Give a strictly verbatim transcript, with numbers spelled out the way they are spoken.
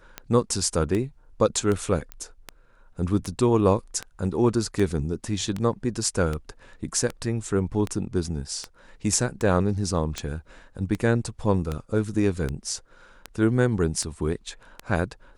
not to study, but to reflect. And with the door locked and orders given that he should not be disturbed, excepting for important business, he sat down in his armchair and began to ponder over the events, the remembrance of which had,